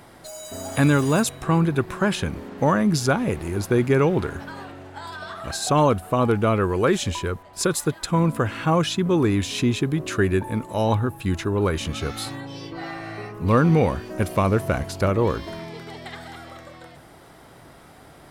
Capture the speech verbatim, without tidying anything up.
And they're less prone to depression or anxiety as they get older. A solid father-daughter relationship sets the tone for how she believes she should be treated in all her future relationships. Learn more at father facts dot org.